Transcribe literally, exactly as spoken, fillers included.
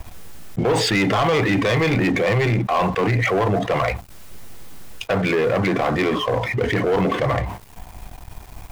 بص، يتعمل يتعمل يتعمل عن طريق حوار مجتمعي قبل قبل تعديل القرار، يبقى في حوار مجتمعي.